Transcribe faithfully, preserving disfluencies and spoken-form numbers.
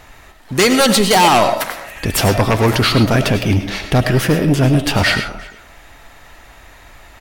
Den wünsche ich auch. Der Zauberer wollte schon weitergehen, da griff er in seine Tasche.